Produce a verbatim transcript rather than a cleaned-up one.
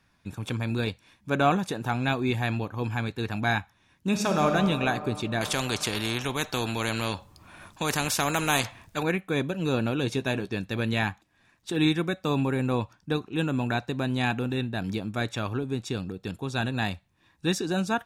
hai không hai không và đó là trận thắng Na Uy hai một hôm hai mươi tư tháng ba, nhưng sau đó đã nhường lại quyền chỉ đạo cho người trợ lý Roberto Moreno. Hồi tháng sáu năm nay, ông Enrique bất ngờ nói lời chia tay đội tuyển Tây Ban Nha. Trợ lý Roberto Moreno được Liên đoàn bóng đá Tây Ban Nha đôn lên đảm nhiệm vai trò huấn luyện viên trưởng đội tuyển quốc gia nước này. Dưới sự dẫn dắt